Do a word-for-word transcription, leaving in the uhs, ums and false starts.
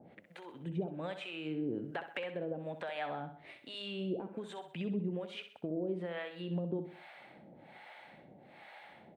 do, do diamante, da pedra da montanha lá. E acusou Bilbo de um monte de coisa e mandou